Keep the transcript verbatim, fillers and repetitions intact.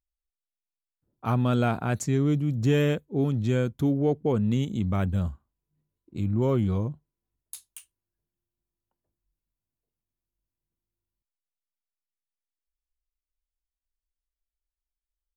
Àmàlà àti ewédú jẹ́ oúnjẹ tó wọ́pọ̀ ní Ìbàdàn, ìlú Ọ̀yọ́.